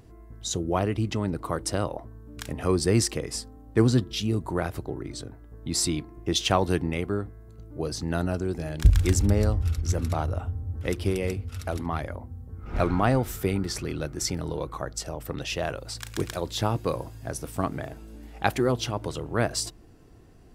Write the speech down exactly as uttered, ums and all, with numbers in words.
So why did he join the cartel? In Jose's case, there was a geographical reason. You see, his childhood neighbor was none other than Ismael Zambada, aka El Mayo. El Mayo famously led the Sinaloa cartel from the shadows, with El Chapo as the frontman. After El Chapo's arrest,